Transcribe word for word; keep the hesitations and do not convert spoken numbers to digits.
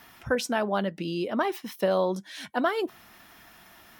person I want to be? Am I fulfilled? Am I